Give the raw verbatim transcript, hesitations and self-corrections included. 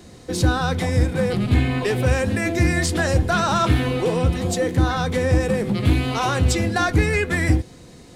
ሻግሬም ልፈልግሽ መጣ ወጥቼ ካገሬም አንቺን ላግኝ